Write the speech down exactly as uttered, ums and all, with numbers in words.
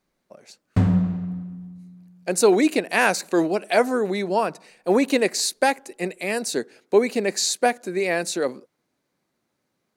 And so we can ask for whatever we want, and we can expect an answer, but we can expect the answer of